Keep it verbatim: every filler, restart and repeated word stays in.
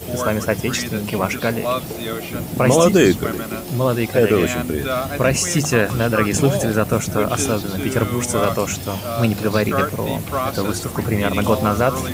С вами соотечественники, ваши коллеги. Простите, молодые коллеги. Молодые коллеги. Это очень приятно. Простите, да, дорогие слушатели, за то, что, особенно петербуржцы, за то, что мы не поговорили про эту выставку примерно год назад.